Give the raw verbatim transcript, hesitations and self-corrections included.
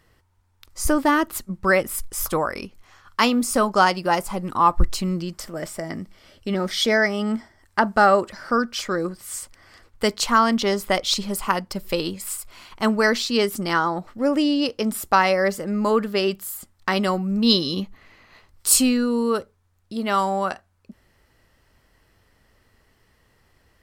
So that's Britt's story. I am so glad you guys had an opportunity to listen, you know, sharing about her truths, the challenges that she has had to face, and where she is now really inspires and motivates, I know, me to, you know,